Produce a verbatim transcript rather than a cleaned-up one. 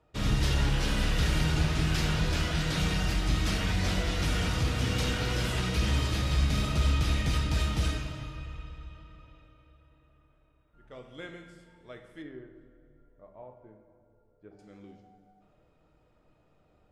Because limits, like fears, are often just an illusion.